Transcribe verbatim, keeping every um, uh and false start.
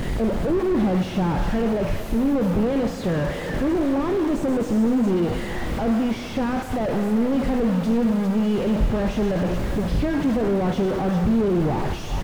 an overhead shot, kind of like through a banister. There's a lot of this in this movie, of these shots that really kind of give the impression that the, the characters that we're watching are being watched.